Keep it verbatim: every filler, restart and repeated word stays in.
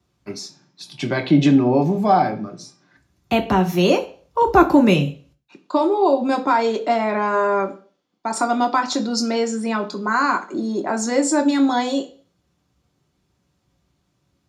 Se tu tiver que ir de novo, vai, mas... É pra ver ou pra comer? Como o meu pai era... passava a maior parte dos meses em alto mar, e às vezes a minha mãe